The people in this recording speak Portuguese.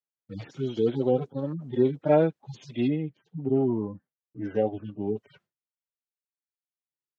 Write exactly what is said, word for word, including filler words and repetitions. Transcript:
Esses dois agora estão na briga pra conseguir o os jogos um do outro.